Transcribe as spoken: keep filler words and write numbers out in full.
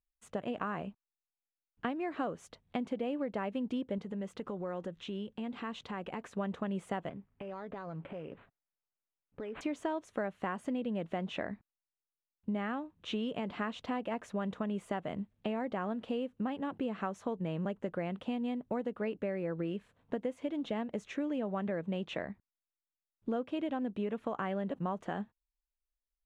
dot A I. I'm your host, and today we're diving deep into the mystical world of G and hashtag X one twenty-seven, A R Dalam Cave. Brace yourselves for a fascinating adventure. Now, G and hashtag X one twenty-seven, A R Dalam Cave might not be a household name like the Grand Canyon or the Great Barrier Reef, but this hidden gem is truly a wonder of nature. Located on the beautiful island of Malta,